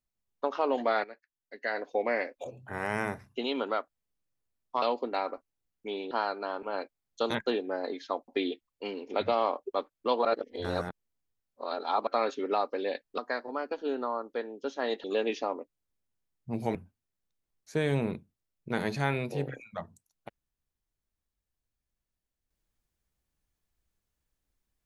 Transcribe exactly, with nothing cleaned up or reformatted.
ต้องเข้าโรงพยาบาลนะอาการโคม่าอ่าทีนี้เหมือนแบบแล้วคุณดาวแบบมีทานนานมากจนตื่นมาอีกสองปีอืมแล้วก็แบบโรคระดับนี้ครับแล้วต้องเอาชีวิตรอดไปเรื่อยแล้วการโคม่าก็คือนอนเป็นเจ้าชายถึงเรื่องที่ชอบไหมของผมซึ่งหนังแอคชั่นโอ้ที่เป็นแบบ